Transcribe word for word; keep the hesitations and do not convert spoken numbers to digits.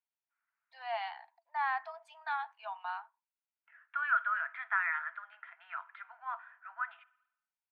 对，那东京呢？有吗？都有都有，这当然了，东京肯定有。只不过如果你